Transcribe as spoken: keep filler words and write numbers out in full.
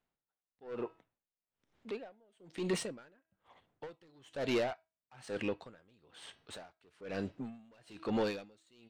por, digamos, un fin de semana? ¿O te gustaría hacerlo con amigos? O sea, que fueran mm, así como, digamos, cinco